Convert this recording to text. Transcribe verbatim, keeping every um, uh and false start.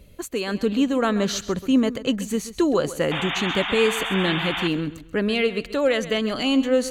Të janë të lidhura me shpërthimet ekzistuese dyqind e pesë nën hetim. Premieri Victoria's Daniel Andrews